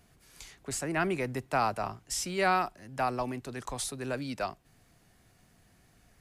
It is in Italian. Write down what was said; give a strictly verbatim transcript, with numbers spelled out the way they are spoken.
Questa dinamica è dettata sia dall'aumento del costo della vita,